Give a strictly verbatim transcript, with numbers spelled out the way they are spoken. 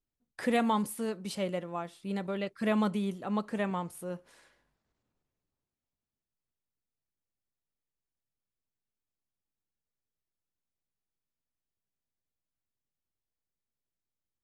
Kremamsı bir şeyleri var. Yine böyle krema değil ama kremamsı.